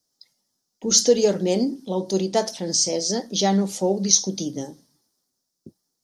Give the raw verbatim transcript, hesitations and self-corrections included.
Posteriorment l'autoritat francesa ja no fou discutida.